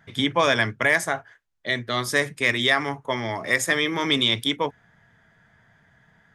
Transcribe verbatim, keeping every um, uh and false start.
equipo de la empresa. Entonces queríamos como ese mismo mini equipo